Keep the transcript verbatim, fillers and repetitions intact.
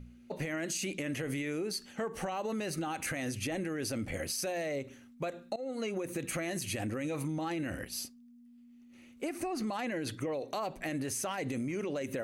Parents she interviews, her problem is not transgenderism per se, but only with the transgendering of minors. If those minors grow up and decide to mutilate their